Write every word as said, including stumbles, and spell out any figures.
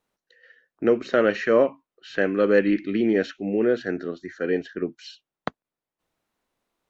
No obstant això, sembla haver-hi línies comunes entre els diferents grups.